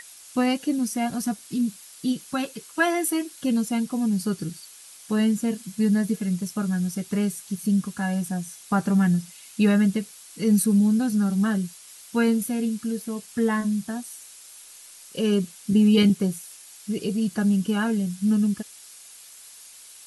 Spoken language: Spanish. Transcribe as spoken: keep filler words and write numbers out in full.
Puede que no sean, o sea, y, y puede, puede ser que no sean como nosotros. Pueden ser de unas diferentes formas, no sé, tres, qui- cinco cabezas, cuatro manos. Y obviamente en su mundo es normal. Pueden ser incluso plantas eh, vivientes y, y también que hablen. Uno nunca